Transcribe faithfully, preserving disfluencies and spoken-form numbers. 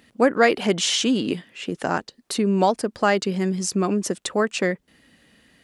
What right had she, she thought, to multiply to him his moments of torture?